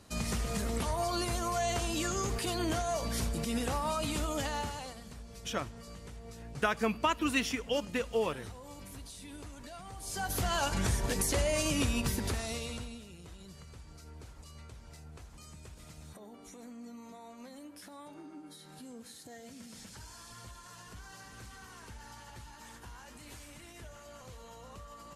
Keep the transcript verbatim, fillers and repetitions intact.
Așa. Dacă în patruzeci și opt de ore